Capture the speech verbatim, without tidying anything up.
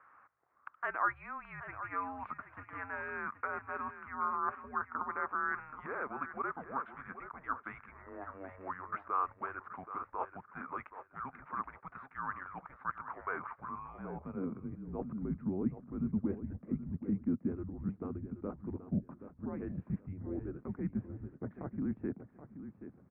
And are you using the old Sienna uh, metal skewer fork or whatever? And yeah, well, like, whatever works for you. I think when you're baking more and more and more, you understand when it's cooked and stuff. But, the, like, you're looking for it, when you put the skewer in, you're looking for it to come out with a little bit of, nothing quite dry, rather than wet, and taking the cake out then and understanding that that's going to cook for ten to fifteen more minutes. Okay, this is a spectacular tip. Spectacular tip.